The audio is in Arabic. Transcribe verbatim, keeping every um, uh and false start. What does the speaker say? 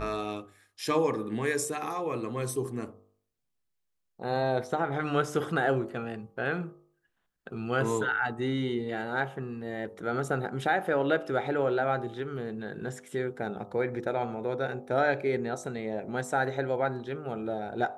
شاور ميه ساقعه ولا ميه سخنه؟ آه بصراحة بحب المياه السخنة قوي كمان، فاهم؟ المياه اه. الساقعة دي يعني عارف ان بتبقى مثلا، مش عارف هي والله بتبقى حلوة ولا لا. بعد الجيم ن- ناس كتير كان اقاويل بيتابعوا الموضوع ده. انت رأيك ايه، ان اصلا هي المياه الساقعة دي حلوة بعد الجيم ولا لا؟